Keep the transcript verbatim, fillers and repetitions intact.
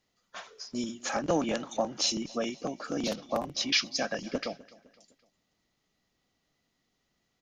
拟蚕豆岩黄耆为豆科岩黄耆属下的一个种。